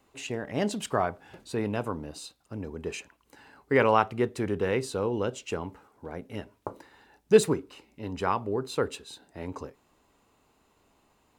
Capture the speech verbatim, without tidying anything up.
share, and subscribe so you never miss a new edition. We got a lot to get to today, so let's jump right in. This week in job board searches and clicks.